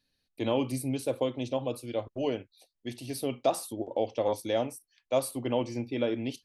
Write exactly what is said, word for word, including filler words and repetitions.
genau diesen Misserfolg nicht nochmal zu wiederholen. Wichtig ist nur, dass du auch daraus lernst, dass du genau diesen Fehler eben nicht